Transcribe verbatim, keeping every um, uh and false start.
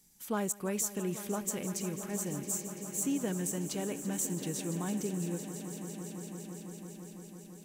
Flies gracefully flutter into your presence. See them as angelic messengers reminding you of